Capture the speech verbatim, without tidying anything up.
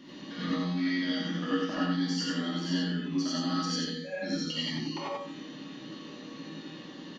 We have the first Prime Minister, Alexander Butamante, as a king.